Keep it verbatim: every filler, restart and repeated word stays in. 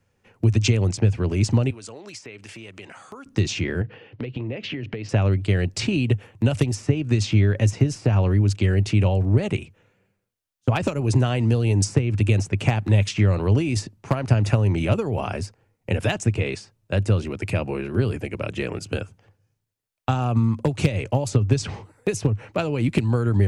With the Jalen Smith release, money was only saved if he had been hurt this year, making next year's base salary guaranteed. Nothing saved this year as his salary was guaranteed already. So I thought it was nine million dollars saved against the cap next year on release. Primetime telling me otherwise. And if that's the case, that tells you what the Cowboys really think about Jalen Smith. Um, okay. Also, this this one, by the way, you can murder me